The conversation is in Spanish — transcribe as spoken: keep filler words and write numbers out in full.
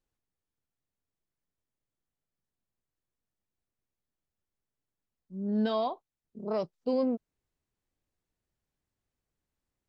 No, rotundo.